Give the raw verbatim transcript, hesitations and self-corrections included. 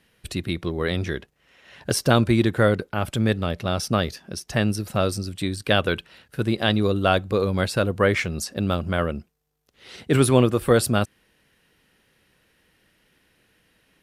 Fifty people were injured. A stampede occurred after midnight last night as tens of thousands of Jews gathered for the annual Lag BaOmer celebrations in Mount Meron. It was one of the first mass